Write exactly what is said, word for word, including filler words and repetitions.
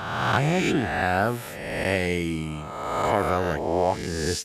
I have a marvelous